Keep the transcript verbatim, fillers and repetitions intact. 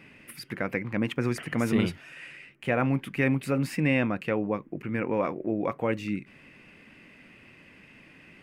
explicar tecnicamente, mas eu vou explicar mais Sim. ou menos. Que era muito, que é muito usado no cinema, que é o, o primeiro, o, o acorde